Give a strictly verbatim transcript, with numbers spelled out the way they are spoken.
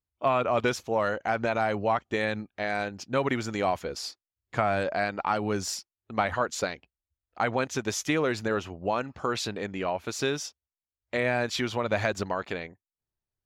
on, on this floor. And then I walked in and nobody was in the office. And I was, my heart sank. I went to the Steelers and there was one person in the offices and she was one of the heads of marketing.